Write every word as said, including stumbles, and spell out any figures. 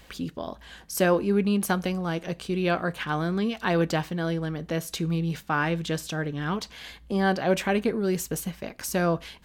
people. So you would need something like Acudia or Calendly. I would definitely limit this to maybe five just starting out. And I would try to get really specific. So